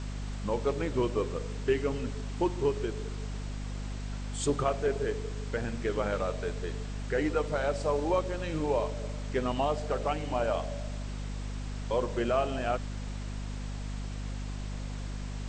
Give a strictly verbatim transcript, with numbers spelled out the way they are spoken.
नौकर नहीं धोता था, बेगम खुद धोते थे, सुखाते थे, पहन के बाहर आते थे। कई दफा ऐसा हुआ कि नहीं हुआ कि नमाज का टाइम आया और बिलाल ने